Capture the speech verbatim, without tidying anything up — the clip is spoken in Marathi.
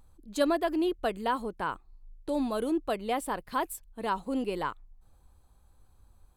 जमदग्नी पडला होता, तो मरुन पडल्यासारखाच राहून गेला.